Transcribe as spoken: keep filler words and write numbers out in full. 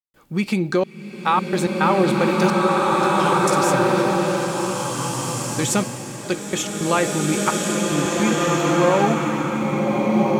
We can go hours and hours, but it doesn't cost us anything. There's something like Christian life when we actually grow